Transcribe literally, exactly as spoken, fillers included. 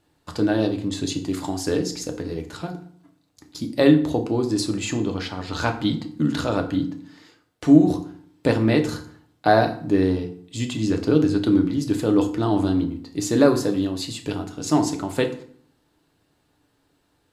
partenariat avec une société française qui s'appelle Electra, qui, elle, propose des solutions de recharge rapides, ultra rapides, pour permettre à des utilisateurs, des automobilistes, de faire leur plein en vingt minutes. Et c'est là où ça devient aussi super intéressant, c'est qu'en fait,